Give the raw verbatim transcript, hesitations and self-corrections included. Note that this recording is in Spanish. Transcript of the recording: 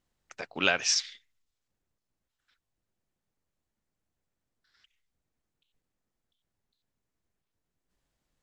espectaculares.